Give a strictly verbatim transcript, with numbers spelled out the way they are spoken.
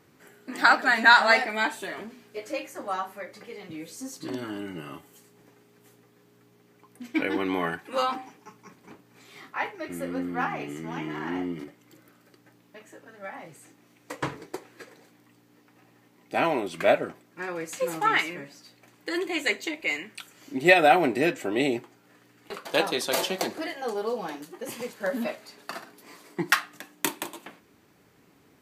How can I not like a mushroom? It takes a while for it to get into your system. Yeah, I don't know. Try one more. Well, I'd mix it with rice. Why not? Mix it with rice. That one was better. I always smell these first. Doesn't taste like chicken. Yeah, that one did for me. That oh, tastes like chicken. Put it in the little one. This would be perfect.